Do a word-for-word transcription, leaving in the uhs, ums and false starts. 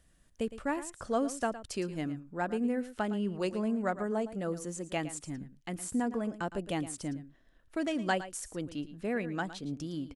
They pressed close up to him, rubbing their funny, wiggling rubber-like noses against him and snuggling up against him, for they liked Squinty very much indeed.